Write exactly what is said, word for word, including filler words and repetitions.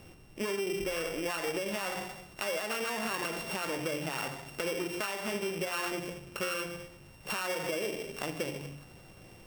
release their water. They have, I, I don't know how much pallet they have, but it was five hundred gallons per pallet day, I think.